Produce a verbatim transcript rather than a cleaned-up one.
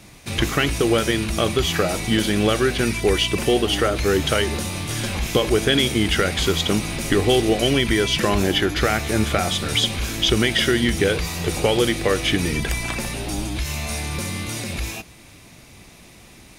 to crank the webbing of the strap using leverage and force to pull the strap very tightly. But with any E-Track system, your hold will only be as strong as your track and fasteners, so make sure you get the quality parts you need.